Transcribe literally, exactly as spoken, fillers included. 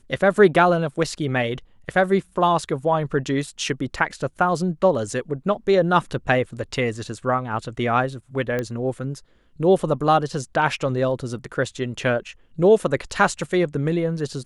If every gallon of whiskey made, if every flask of wine produced should be taxed a thousand dollars, it would not be enough to pay for the tears it has wrung out of the eyes of widows and orphans, nor for the blood it has dashed on the altars of the Christian Church, nor for the catastrophe of the millions it has